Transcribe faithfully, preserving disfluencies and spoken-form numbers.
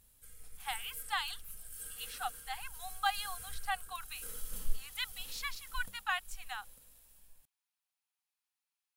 Harry styles এই সপ্তাহে মুম্বাইয়ে অনুষ্ঠান করবে, এ যে বিশ্বাসই করতে পারছি না।